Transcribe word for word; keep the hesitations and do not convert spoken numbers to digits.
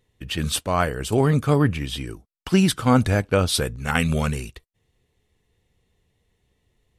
inspires, or encourages you, please contact us at nine one eight,